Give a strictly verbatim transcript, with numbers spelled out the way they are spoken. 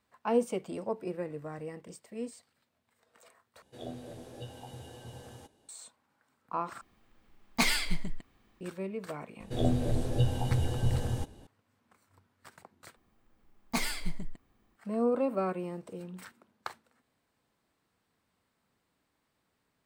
აი ესეთი იყო პირველი ვარიანტისთვის. ახ პირველი ვარიანტი. მეორე ვარიანტი.